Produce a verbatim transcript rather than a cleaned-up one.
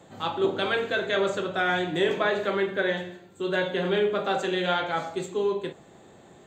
आप लोग कमेंट करके अवश्य बताएं, नेम वाइज कमेंट करें, सो दैट कि हमें भी पता चलेगा कि आप किसको